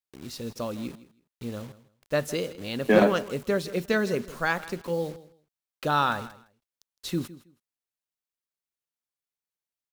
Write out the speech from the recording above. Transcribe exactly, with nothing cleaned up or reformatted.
You said it's all you, you know. That's it, man. If yeah. we want, if there's if there is a practical guide to